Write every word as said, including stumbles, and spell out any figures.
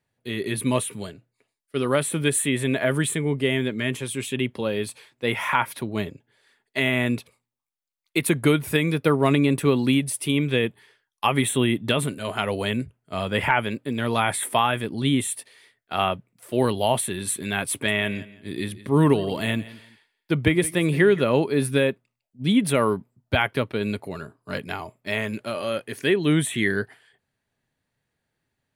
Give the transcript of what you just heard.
is must win. For the rest of this season, every single game that Manchester City plays, they have to win. And it's a good thing that they're running into a Leeds team that obviously doesn't know how to win. Uh, they haven't in their last five at least. Uh, four losses in that span is brutal. And the biggest thing here, though, is that Leeds are backed up in the corner right now. And uh, if they lose here,